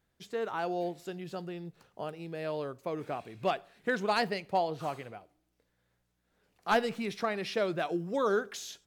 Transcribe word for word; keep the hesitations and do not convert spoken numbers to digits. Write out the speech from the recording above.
interested, I will send you something on email or photocopy. But here's what I think Paul is talking about. I think he is trying to show that works